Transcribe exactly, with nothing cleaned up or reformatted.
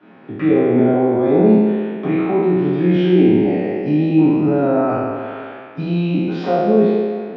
Первой мировой войны приходит в движение. И, и с одной